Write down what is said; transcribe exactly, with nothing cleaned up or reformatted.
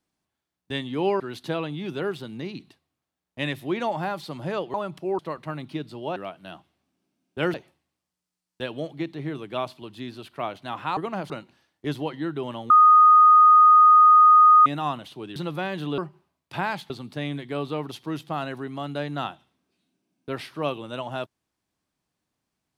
then your is telling you there's a need. And if we don't have some help, we're going to start turning kids away right now. There's that won't get to hear the gospel of Jesus Christ. Now, how we're going to have is what you're doing on being honest with you. There's an evangelism pastorism team that goes over to Spruce Pine every Monday night. They're struggling. They don't have